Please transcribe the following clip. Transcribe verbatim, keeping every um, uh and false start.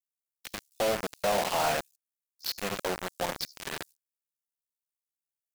All the bell hive skimmed over one's ear.